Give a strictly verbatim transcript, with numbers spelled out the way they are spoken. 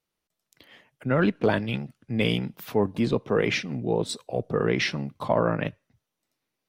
An early planning name for this operation was Operation Coronet.